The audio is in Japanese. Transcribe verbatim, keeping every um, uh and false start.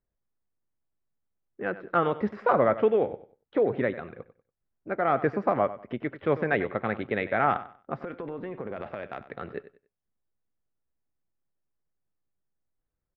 いや、あの、テストサーバーがちょうど今日開いたんだよ。だからテストサーバーって結局調整内容を書かなきゃいけないから、まあ、それと同時にこれが出されたって感じ。